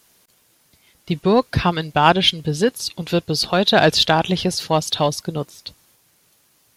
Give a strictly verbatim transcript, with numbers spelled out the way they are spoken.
Die Burg kam in badischen Besitz und wird bis heute als staatliches Forsthaus genutzt.